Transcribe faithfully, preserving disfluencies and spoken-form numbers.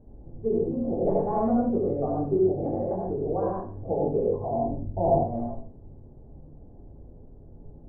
สิ่งที่ผมอยากได้มากที่สุดในตอนนี้คือผมอยากได้ล่าสุดเพราะว่าผมเก็บของออกแล้ว